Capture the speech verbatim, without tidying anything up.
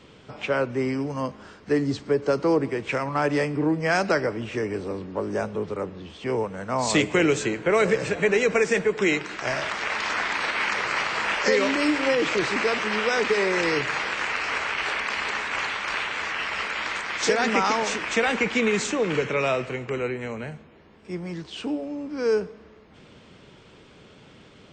di uno degli spettatori che ha un'aria ingrugnata, capisce che sta sbagliando trasmissione, no? Sì, quello sì, però vede, io per esempio qui... Eh. E io... lì invece si capiva che... C'era anche, Mao... c'era anche Kim Il-sung, tra l'altro, in quella riunione? Kim Il-sung...